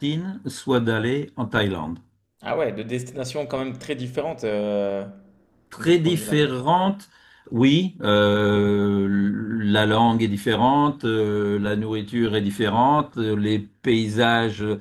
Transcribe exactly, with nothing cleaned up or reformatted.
Chine, soit d'aller en Thaïlande. Ah ouais, de destinations quand même très différentes euh, de ce Très point de vue-là. différente, oui, euh, la langue est différente, euh, la nourriture est différente, euh, les paysages